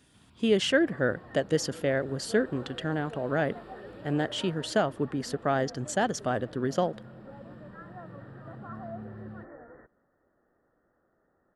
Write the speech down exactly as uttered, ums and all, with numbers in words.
He assured her that this affair was certain to turn out all right, and that she herself would be surprised and satisfied at the result.